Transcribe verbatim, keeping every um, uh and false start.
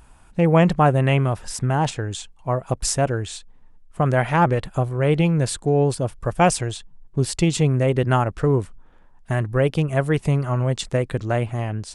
They went by the name of smashers or upsetters, from their habit of raiding the schools of professors whose teaching they did not approve, and breaking everything on which they could lay hands.